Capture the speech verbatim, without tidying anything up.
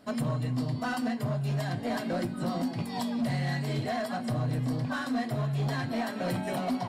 Told it to Mama Nogi and the Aloito. And he never told it to Mama Nogi and the Aloito.